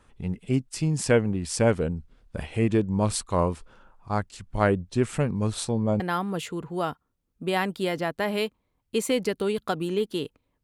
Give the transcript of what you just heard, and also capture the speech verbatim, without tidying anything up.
In eighteen seventy-seven, the hated Moscow occupied different Muslim नाम मशहूर हुआ। बयान किया जाता है इसे जतोई कबीले के